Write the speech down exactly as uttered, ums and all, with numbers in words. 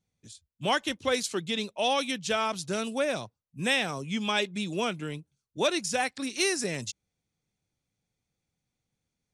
Marketplace for getting all your jobs done well. Now you might be wondering, what exactly is Angie?